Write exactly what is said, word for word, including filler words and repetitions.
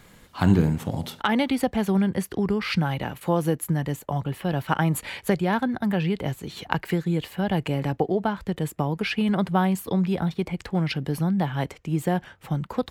Handeln vor Ort. Eine dieser Personen ist Udo Schneider, Vorsitzender des Orgelfördervereins. Seit Jahren engagiert er sich, akquiriert Fördergelder, beobachtet das Baugeschehen und weiß um die architektonische Besonderheit dieser von Kurt